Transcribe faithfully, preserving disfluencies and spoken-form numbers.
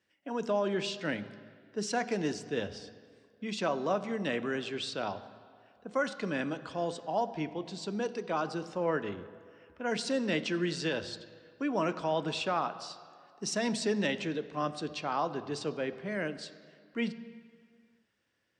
and with all your strength. The second is this: you shall love your neighbor as yourself. The first commandment calls all people to submit to God's authority, but our sin nature resists. We want to call the shots. The same sin nature that prompts a child to disobey parents breeds